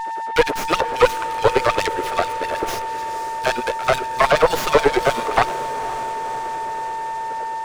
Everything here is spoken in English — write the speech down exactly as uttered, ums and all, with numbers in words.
but it's not worth calling on every five minutes. And, and I also